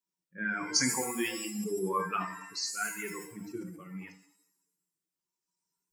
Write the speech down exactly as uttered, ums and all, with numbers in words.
Eh, och sen kom vi in då bland annat på Sverige, då Konjunkturbarometern